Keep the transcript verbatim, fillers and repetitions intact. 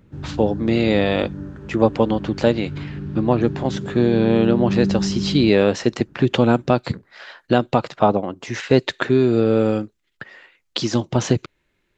formé, euh, tu vois, pendant toute l'année. Mais moi, je pense que le Manchester City, euh, c'était plutôt l'impact, l'impact, pardon, du fait que euh, qu'ils ont passé